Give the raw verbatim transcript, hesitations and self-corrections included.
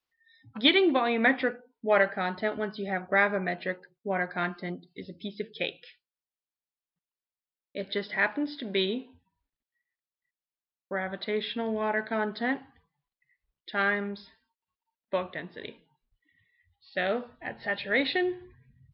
Getting volumetric water content once you have gravimetric water content is a piece of cake. It just happens to be gravitational water content times bulk density. So at saturation,